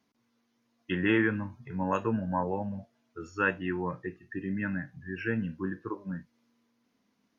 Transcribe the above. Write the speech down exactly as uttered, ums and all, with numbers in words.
И Левину, и молодому малому сзади его эти перемены движений были трудны.